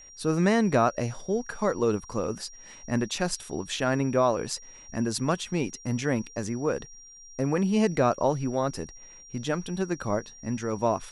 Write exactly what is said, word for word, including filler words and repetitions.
So the man got a whole cartload of clothes, and a chest full of shining dollars, and as much meat and drink as he would. And when he had got all he wanted, he jumped into the cart and drove off.